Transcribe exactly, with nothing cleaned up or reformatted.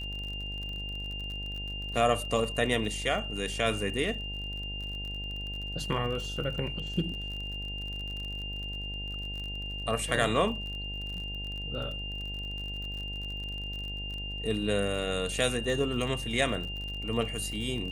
تعرف طائف تانية من الشيعة زي الشيعة الزيدية؟ اسمع بس لكن معرفش حاجة عنهم. لا. الشيعة الزيدية دول اللي هم في اليمن، اللي هم الحوثيين.